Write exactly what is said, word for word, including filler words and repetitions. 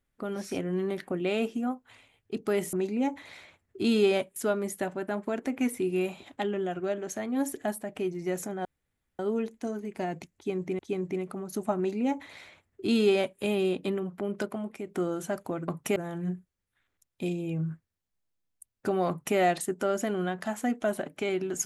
conocieron en el colegio y pues familia. Y eh, su amistad fue tan fuerte que sigue a lo largo de los años hasta que ellos ya son adultos y cada quien tiene, quien tiene como su familia. Y eh, eh, en un punto como que todos acuerdan quedan eh, como quedarse todos en una casa y pasa que los